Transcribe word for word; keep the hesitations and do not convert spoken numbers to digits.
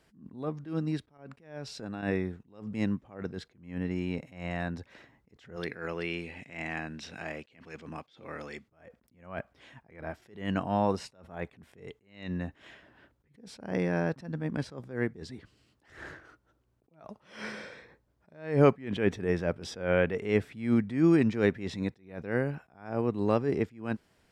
love doing these podcasts, and I love being part of this community. And it's really early, and I can't believe I'm up so early. But you know what? I gotta fit in all the stuff I can fit in because I uh, tend to make myself very busy. Well, I hope you enjoyed today's episode. If you do enjoy piecing it together, I would love it if you went